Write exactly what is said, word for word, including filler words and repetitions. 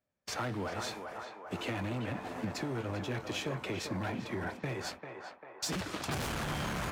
Sideways. You can't aim it, and two, it'll eject a shell casing right into your face. See?